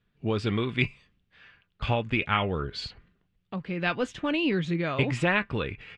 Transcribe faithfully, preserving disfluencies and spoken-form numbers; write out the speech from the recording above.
was a movie called The Hours. Okay, that was twenty years ago. Exactly.